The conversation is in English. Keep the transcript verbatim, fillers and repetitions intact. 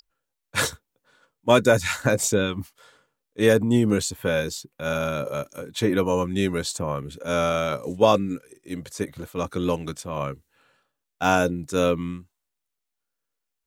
my dad had um, he had numerous affairs, uh, uh, cheated on my mum numerous times. Uh, one in particular for like a longer time, and um,